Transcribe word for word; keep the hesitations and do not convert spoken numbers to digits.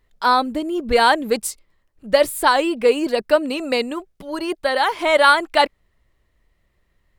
ਆਮਦਨੀ ਬਿਆਨ ਵਿੱਚ ਦਰਸਾਈ ਗਈ ਰਕਮ ਨੇ ਮੈਨੂੰ ਪੂਰੀ ਤਰ੍ਹਾਂ ਹੈਰਾਨ ਕਰ